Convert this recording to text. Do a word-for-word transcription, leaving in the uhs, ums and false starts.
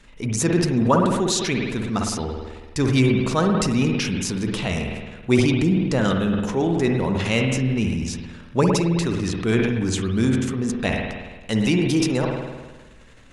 exhibiting wonderful strength of muscle, till he had climbed to the entrance of the cave, where he bent down and crawled in on hands and knees, waiting till his burden was removed from his back, and then getting up,